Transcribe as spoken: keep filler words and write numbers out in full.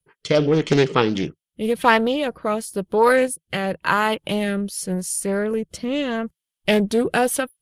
Tab, where can they find you? You can find me across the boards at I Am Sincerely Tam, and do us a